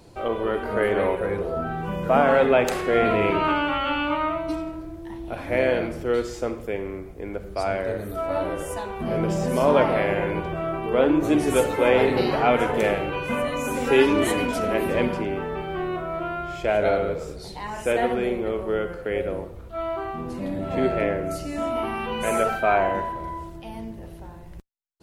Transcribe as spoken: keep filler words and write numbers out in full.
Over a cradle, fire-like training. A hand throws something in the fire, in the fire. And a smaller hand runs into the flame and out again, singed and empty. Shadows settling over a cradle. Two hands and a fire.